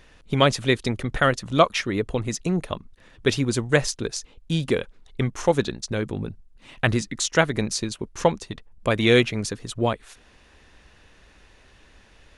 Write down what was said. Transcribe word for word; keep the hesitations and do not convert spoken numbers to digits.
He might have lived in comparative luxury upon his income, but he was a restless, eager, improvident nobleman, and his extravagances were prompted by the urgings of his wife.